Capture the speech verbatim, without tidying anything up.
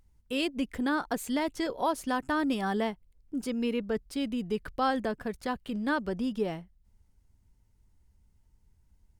एह् दिक्खना असलै च हौसला ढ्हाने आह्‌ला ऐ जे मेरे बच्चे दी दिक्ख भाल दा खर्चा किन्ना बधी गेआ ऐ।